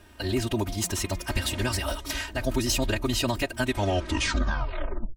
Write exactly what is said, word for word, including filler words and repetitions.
Les automobilistes s'étant aperçus de leurs erreurs. La composition de la commission d'enquête indépendante sur